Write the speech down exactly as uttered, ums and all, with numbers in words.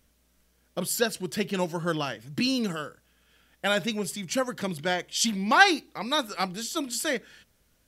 obsessed with taking over her life, being her. And I think when Steve Trevor comes back, she might, I'm not, I'm just, I'm just saying,